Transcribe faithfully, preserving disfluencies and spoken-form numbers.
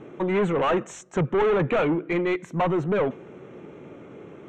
the Israelites to boil a goat in its mother's milk.